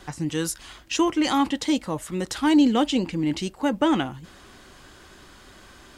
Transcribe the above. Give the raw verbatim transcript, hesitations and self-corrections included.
passengers shortly after takeoff from the tiny lodging community Cuevana.